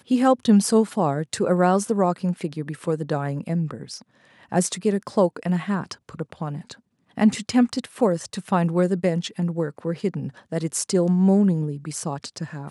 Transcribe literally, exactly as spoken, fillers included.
He helped him so far to arouse the rocking figure before the dying embers, as to get a cloak and a hat put upon it, and to tempt it forth to find where the bench and work were hidden that it still moaningly besought to have.